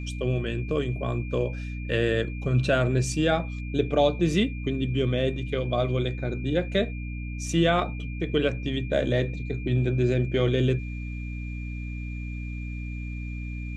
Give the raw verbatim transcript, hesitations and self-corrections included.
questo momento, in quanto eh, concerne sia le protesi, quindi biomediche o valvole cardiache, sia tutte quelle attività elettriche, quindi ad esempio le